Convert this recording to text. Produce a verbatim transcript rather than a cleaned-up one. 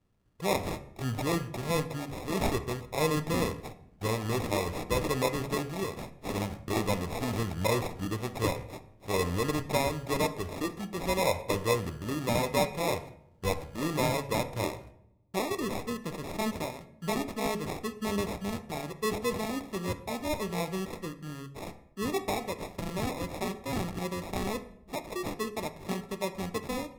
Come, I'm glad to have you listen all the time. Don't miss our special Mother's Day gift. It is on the season's most beautiful clothes. For a limited time, get up to fifty percent off by going to Blue Nile dot com. That's Blue Nile dot com. Quality sleep is essential. That's why the Sleep Number Smart Bed is designed for your ever-evolving sleep needs. Need a bed that's small or soft and either side, helps you sleep at a comfortable temperature,